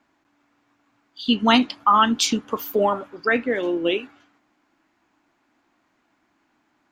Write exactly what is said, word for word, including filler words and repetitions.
He went on to perform regularly.